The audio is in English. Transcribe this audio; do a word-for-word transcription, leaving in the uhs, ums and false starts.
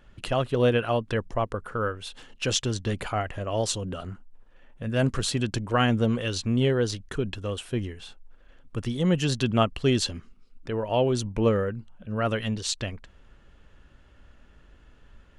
calculated out their proper curves, just as Descartes had also done, and then proceeded to grind them as near as he could to those figures. But the images did not please him. They were always blurred and rather indistinct.